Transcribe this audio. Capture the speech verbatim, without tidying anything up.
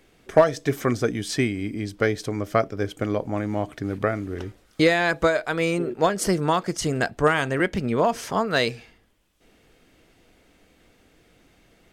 price difference that you see is based on the fact that they've spent a lot of money marketing the brand, really. Yeah, but, I mean, once they're marketing that brand, they're ripping you off, aren't they?